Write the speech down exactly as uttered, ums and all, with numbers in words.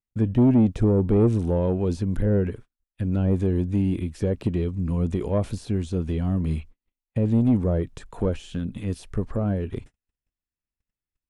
The duty to obey the law was imperative, and neither the executive nor the officers of the army had any right to question its propriety.